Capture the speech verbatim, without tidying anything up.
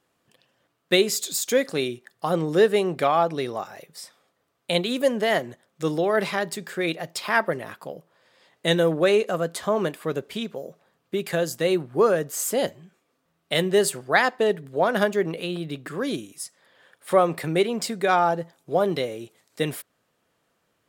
based strictly on living godly lives. And even then, the Lord had to create a tabernacle and a way of atonement for the people because they would sin. And this rapid one hundred eighty degrees from committing to God one day, then